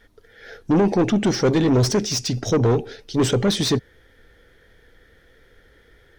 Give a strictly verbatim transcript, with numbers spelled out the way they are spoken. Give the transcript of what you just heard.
Nous manquons toutefois d'éléments statistiques probants qui ne soient pas susceptibles